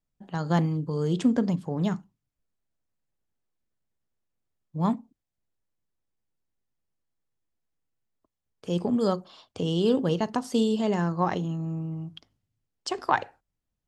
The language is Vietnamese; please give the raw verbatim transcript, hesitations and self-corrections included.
là gần với trung tâm thành phố nhỉ? Đúng không? Thế cũng được. Thế lúc ấy đặt taxi hay là gọi, chắc gọi